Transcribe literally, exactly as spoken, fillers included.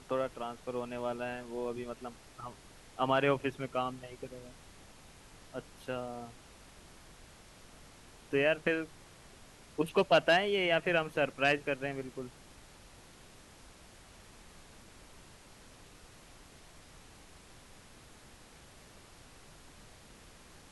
थोड़ा ट्रांसफर होने वाला है, वो अभी मतलब हम हमारे ऑफिस में काम नहीं करेगा। अच्छा तो यार फिर उसको पता है ये या फिर हम सरप्राइज कर रहे हैं बिल्कुल?